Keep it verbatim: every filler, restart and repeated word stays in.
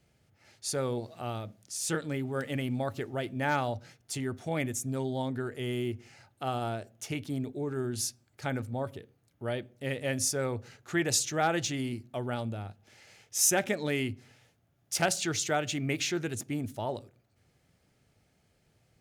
So uh, certainly we're in a market right now, to your point, it's no longer a uh, taking orders kind of market, right? And, and so create a strategy around that. Secondly, test your strategy, make sure that it's being followed.